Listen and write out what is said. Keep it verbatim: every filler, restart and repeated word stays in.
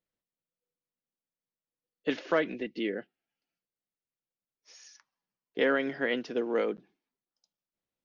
It frightened the deer, scaring her into the road.